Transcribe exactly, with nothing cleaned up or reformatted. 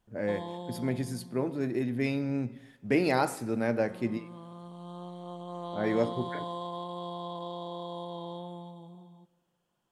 É, principalmente esses prontos, ele, ele vem bem ácido, né? Daquele. Aí o açúcar.